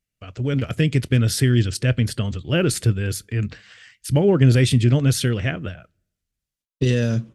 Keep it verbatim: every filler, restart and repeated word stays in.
out the window. I think it's been a series of stepping stones that led us to this. In small organizations, you don't necessarily have that. Yeah.